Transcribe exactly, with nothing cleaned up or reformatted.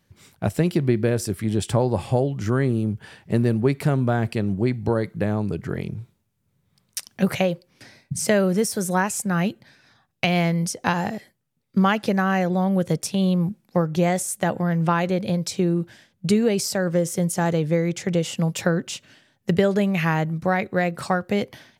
I think it'd be best if you just told the whole dream and then we come back and we break down the dream. Okay. So this was last night, and uh, Mike and I, along with a team, were guests that were invited in to do a service inside a very traditional church. The building had bright red carpet.